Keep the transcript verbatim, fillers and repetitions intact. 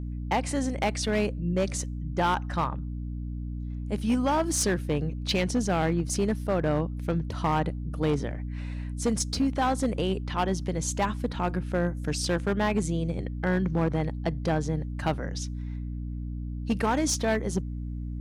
X as in X-ray mix dot com. If you love surfing, chances are you've seen a photo from Todd Glazer. Since two thousand eight, Todd has been a staff photographer for Surfer magazine and earned more than a dozen covers. He got his start as a